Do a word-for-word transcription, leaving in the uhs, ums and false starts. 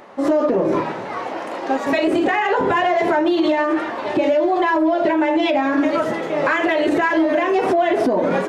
Nosotros, felicitar a los padres de familia que de una u otra manera han realizado un gran esfuerzo